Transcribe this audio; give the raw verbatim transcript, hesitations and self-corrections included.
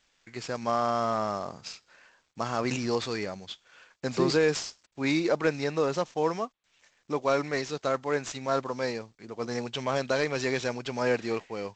que sea más, más habilidoso, digamos. Sí, Entonces fui aprendiendo de esa forma, lo cual me hizo estar por encima del promedio, y lo cual tenía mucho más ventaja y me hacía que sea mucho más divertido el juego.